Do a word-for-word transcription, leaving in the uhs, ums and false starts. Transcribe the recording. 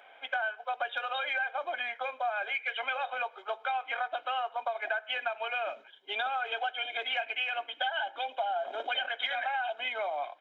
Compa, yo no lo iba a dejar morir, compa, que yo me bajo y los, los caos y raza todo, compa, para que te atiendan, boludo. Y no, y el guacho ni quería, quería ir al hospital, compa, no podía respirar nada, amigo.